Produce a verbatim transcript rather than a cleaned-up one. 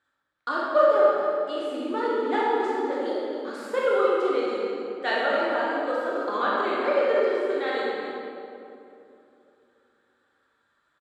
అద్భుతం! ఈ సినిమా ఇలా ముగుస్తుందని అస్సలు ఊహించలేదు. తర్వాతి భాగం కోసం ఆత్రంగా ఎదురుచూస్తున్నాను.